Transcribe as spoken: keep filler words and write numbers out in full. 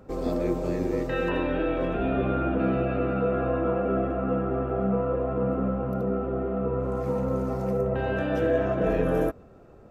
Vai, vai ver.